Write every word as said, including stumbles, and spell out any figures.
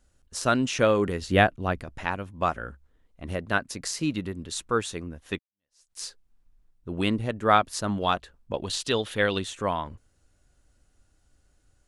The sun showed as yet like a pat of butter, and had not succeeded in dispersing the thick mists. The wind had dropped somewhat, but was still fairly strong.